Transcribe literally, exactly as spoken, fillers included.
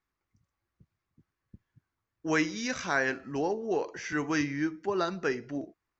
韦伊海罗沃是位于波兰北部。